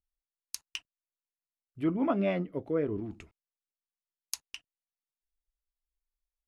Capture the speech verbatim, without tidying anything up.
Joluo mang'eny ok ohero Ruto.